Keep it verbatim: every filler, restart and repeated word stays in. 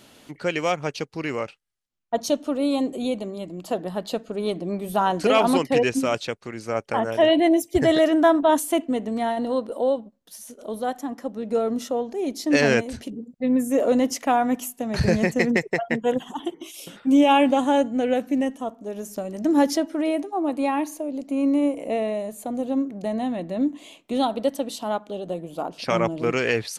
Kali var, haçapuri var. Haçapuri yen- yedim yedim tabii. Haçapuri yedim güzeldir ama Trabzon pidesi Karadeniz, haçapuri zaten ha, hani. Karadeniz pidelerinden bahsetmedim. Yani o o o zaten kabul görmüş olduğu için hani Evet. pidelerimizi öne çıkarmak istemedim. Yeterince bendeler. Diğer daha rafine tatları söyledim. Haçapuri yedim ama diğer söylediğini e, sanırım denemedim. Güzel. Bir de tabii şarapları da güzel onların. Şarapları efsane.